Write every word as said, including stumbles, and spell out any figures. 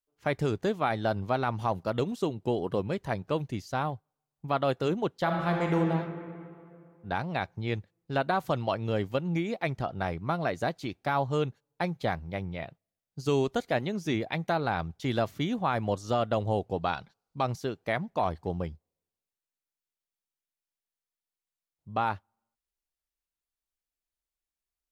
Phải thử tới vài lần và làm hỏng cả đống dụng cụ rồi mới thành công thì sao? Và đòi tới một trăm hai mươi đô la. Đáng ngạc nhiên là đa phần mọi người vẫn nghĩ anh thợ này mang lại giá trị cao hơn anh chàng nhanh nhẹn. Dù tất cả những gì anh ta làm chỉ là phí hoài một giờ đồng hồ của bạn bằng sự kém cỏi của mình. ba.